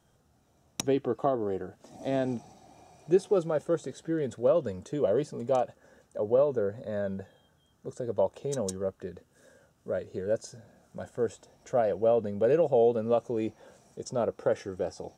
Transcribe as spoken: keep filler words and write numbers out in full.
vapor carburetor. And this was my first experience welding too. I recently got a welder and looks like a volcano erupted right here. That's my first try at welding, but it'll hold, and luckily it's not a pressure vessel.